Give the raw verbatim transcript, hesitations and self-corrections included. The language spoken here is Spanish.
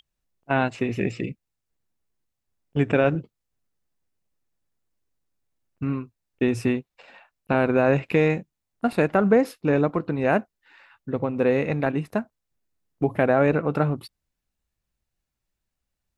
Ah, sí, sí, sí. Literal. Mm, sí, sí. La verdad es que, no sé, tal vez le dé la oportunidad, lo pondré en la lista, buscaré a ver otras opciones.